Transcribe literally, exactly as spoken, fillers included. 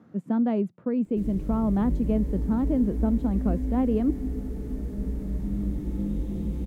The Sunday's pre-season trial match against the Titans at Sunshine Coast Stadium